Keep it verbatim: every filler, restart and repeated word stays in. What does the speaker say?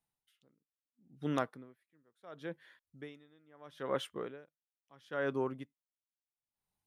Hani, bunun hakkında bir fikrim yok. Sadece beyninin yavaş yavaş, böyle, aşağıya doğru git